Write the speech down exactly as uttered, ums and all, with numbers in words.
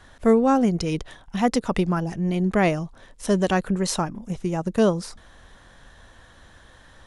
For a while indeed, I had to copy my Latin in Braille, so that I could recite with the other girls.